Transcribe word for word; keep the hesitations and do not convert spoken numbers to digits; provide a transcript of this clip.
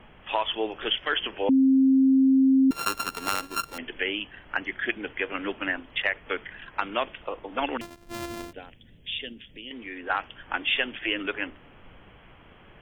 possible, because first of all, the demand was going to be, and you couldn't have given an open-ended chequebook. And not uh, not only that, Sinn Féin knew that, and Sinn Féin looking